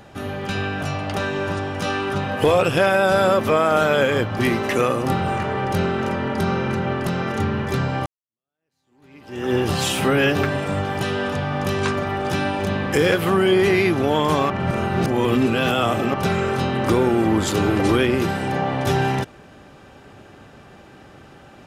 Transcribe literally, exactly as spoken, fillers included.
What have I become? Sweetest friend, everyone will now goes away.